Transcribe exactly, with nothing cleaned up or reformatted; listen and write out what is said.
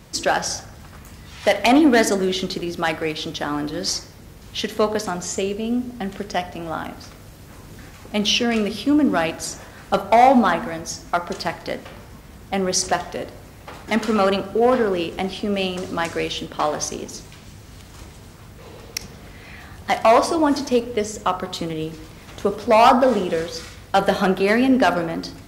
stress that any resolution to these migration challenges should focus on saving and protecting lives, ensuring the human rights of all migrants are protected and respected, and promoting orderly and humane migration policies. I also want to take this opportunity to applaud the leaders of the Hungarian government